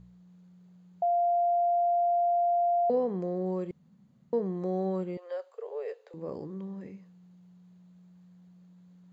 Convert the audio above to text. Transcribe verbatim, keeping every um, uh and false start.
О море, о море накроет волной.